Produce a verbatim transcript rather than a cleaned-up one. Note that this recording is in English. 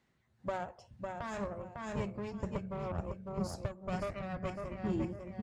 But finally he agreed with the boy, who spoke better Arabic than he,